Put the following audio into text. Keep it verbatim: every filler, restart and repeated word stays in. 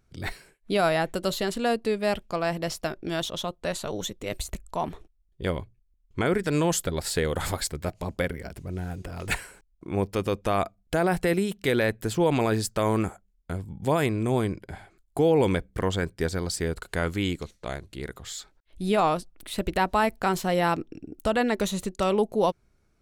Joo, ja että tosiaan se löytyy verkkolehdestä myös osoitteessa uusitie piste com. Joo. Mä yritän nostella seuraavaksi tätä paperia, että mä näen täältä. Mutta tota, tää lähtee liikkeelle, että suomalaisista on vain noin kolme prosenttia sellaisia, jotka käy viikoittain kirkossa. Joo, se pitää paikkaansa ja todennäköisesti toi luku